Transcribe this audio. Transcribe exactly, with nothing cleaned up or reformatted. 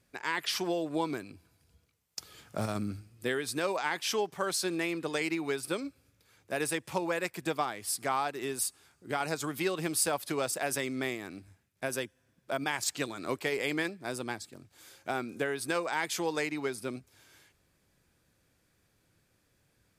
an actual woman. Um, there is no actual person named Lady Wisdom. That is a poetic device. God is God has revealed himself to us as a man, as a, a masculine. Okay, amen? As a masculine. Um, there is no actual Lady Wisdom.